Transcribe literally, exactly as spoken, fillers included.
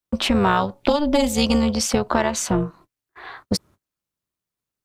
mal todo desígnio de seu coração.